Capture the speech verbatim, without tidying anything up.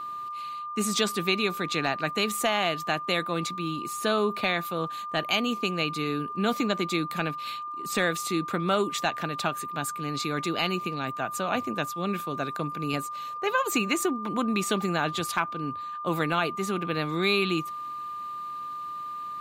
This is just a video for Gillette. Like, they've said that they're going to be so careful that anything they do, nothing that they do kind of serves to promote that kind of toxic masculinity or do anything like that. So I think that's wonderful that a company has, they've obviously, this wouldn't be something that would just happen overnight. This would have been a really